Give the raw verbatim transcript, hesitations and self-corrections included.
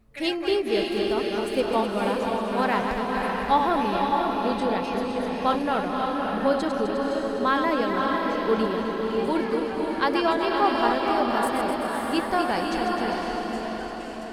ହିନ୍ଦୀ ବ୍ୟତୀତ ସେ ବଙ୍ଗଳା, ମରାଠୀ, ଅହମିୟା, ଗୁଜୁରାଟୀ, କନ୍ନଡ଼, ଭୋଜପୁରୀ, ମାଲାୟାଲମ, ଓଡ଼ିଆ, ଉର୍ଦ୍ଦୁ ଆଦି ଅନେକ ଭାରତୀୟ ଭାଷାରେ ଗୀତ ଗାଇଛନ୍ତି।